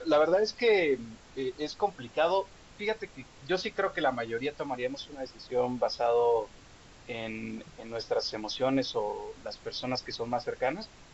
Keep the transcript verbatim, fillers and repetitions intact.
La verdad es que eh, es complicado. Fíjate que yo sí creo que la mayoría tomaríamos una decisión basado en, en nuestras emociones o las personas que son más cercanas.